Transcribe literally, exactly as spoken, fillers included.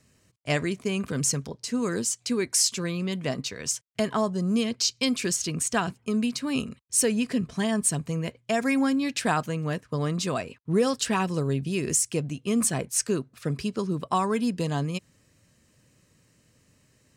Everything from simple tours to extreme adventures and all the niche, interesting stuff in between. So you can plan something that everyone you're traveling with will enjoy. Real traveler reviews give the inside scoop from people who've already been on the